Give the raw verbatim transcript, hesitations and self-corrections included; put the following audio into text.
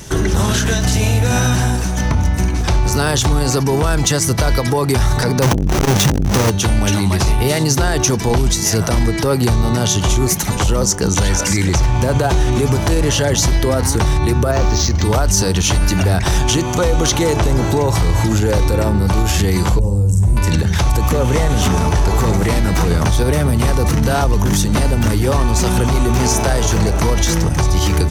Ножка тебя. Знаешь, мы забываем часто так о Боге, когда получим то, о чем молились. И я не знаю, что получится там в итоге, но наши чувства жестко заискрились. Да-да, либо ты решаешь ситуацию, либо эта ситуация решит тебя. Жить в твоей башке это неплохо, хуже это равнодушие и холод зрителя. В такое время живем, в такое время поем. Все время не до туда, вокруг все не до мое, но сохранили места еще для творчества. Стихи как